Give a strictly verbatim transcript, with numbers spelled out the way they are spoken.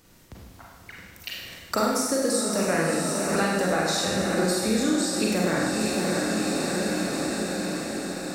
Consta de soterrani, planta baixa, dos pisos i terrat.